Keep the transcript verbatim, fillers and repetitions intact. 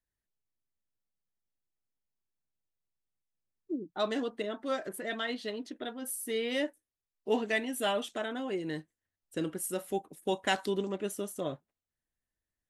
Ao mesmo tempo, é mais gente para você organizar os Paranauê, né? Você não precisa fo- focar tudo numa pessoa só.